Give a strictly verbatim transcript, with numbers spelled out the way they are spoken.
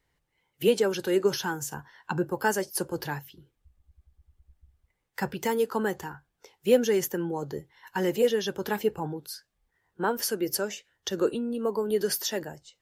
Wiedział, że to jego szansa, aby pokazać, co potrafi. Kapitanie Kometa, wiem, że jestem młody, ale wierzę, że potrafię pomóc. Mam w sobie coś, czego inni mogą nie dostrzegać.